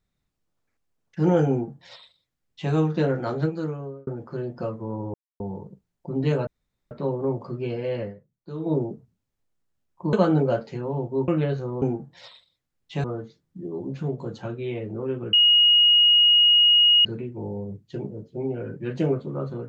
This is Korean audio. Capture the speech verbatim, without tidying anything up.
저는 제가 볼 때는 남성들은 그러니까 그 군대 갔다 오는 그게 너무 그거 받는 것 같아요. 그걸 위해서 제가 엄청 그 자기의 노력을 들이고 정, 정말 열정을 쏟아서